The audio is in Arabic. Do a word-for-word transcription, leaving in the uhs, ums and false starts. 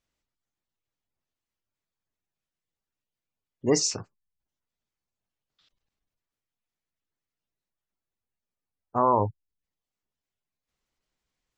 لسه. اه.